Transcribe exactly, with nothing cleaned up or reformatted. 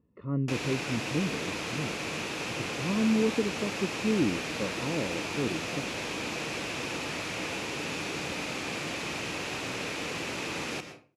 convocation table. Yeah. It's far more to the effective cues for all thirty seconds.